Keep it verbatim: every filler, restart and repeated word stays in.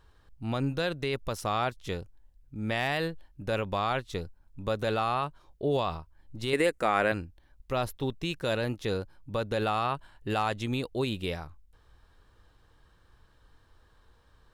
मंदर दे पसार च महल दरबार च बदलाऽ होआ जेह्‌दे कारण प्रस्तुतीकरण च बदलाऽ लाजमी होई गेआ।